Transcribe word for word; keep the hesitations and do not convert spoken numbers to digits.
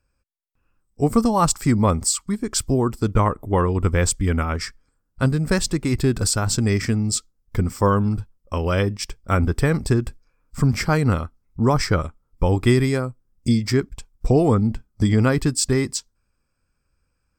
Over the last few months, we've explored the dark world of espionage and investigated assassinations, confirmed, alleged, and attempted, from China, Russia, Bulgaria, Egypt, Poland, the United States,